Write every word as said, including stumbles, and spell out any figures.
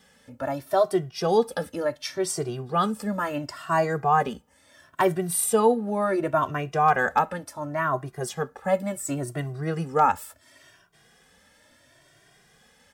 but I felt a jolt of electricity run through my entire body. I've been so worried about my daughter up until now because her pregnancy has been really rough.